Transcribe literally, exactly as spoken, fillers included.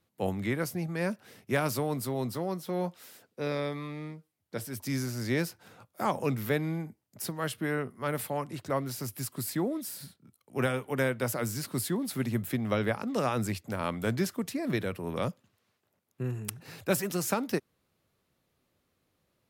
Warum geht das nicht mehr? Ja, so und so und so und so. Ähm, das ist dieses und jenes. Ja, und wenn zum Beispiel meine Frau und ich glauben, dass das Diskussions- oder, oder das als diskussionswürdig empfinden, weil wir andere Ansichten haben, dann diskutieren wir darüber. Mhm. Das Interessante